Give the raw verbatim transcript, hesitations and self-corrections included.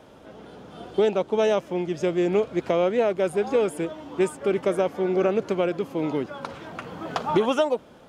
wenda kuba yafunga ivyo bintu bikaba bihagaze byose resitora ikazafungura n'utubare dufunguye bivuze ngo